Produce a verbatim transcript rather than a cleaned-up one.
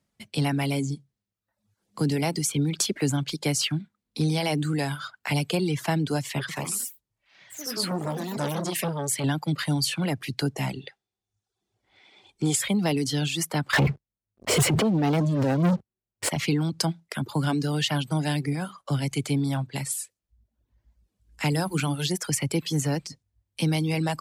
et la maladie. Au-delà de ces multiples implications, il y a la douleur à laquelle les femmes doivent faire face. Souvent dans l'indifférence et l'incompréhension la plus totale. Nisrine va le dire juste après. Si c'était une maladie d'homme, ça fait longtemps qu'un programme de recherche d'envergure aurait été mis en place. À l'heure où j'enregistre cet épisode, Emmanuel Macron